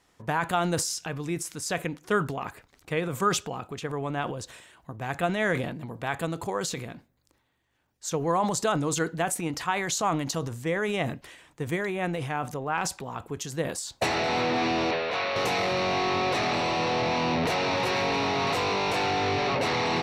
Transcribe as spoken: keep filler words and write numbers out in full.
Back on this, I believe it's the second, third block, okay? The verse block, whichever one that was. We're back on there again, and we're back on the chorus again. So we're almost done. Those are, that's the entire song until the very end. The very end, they have the last block, which is this.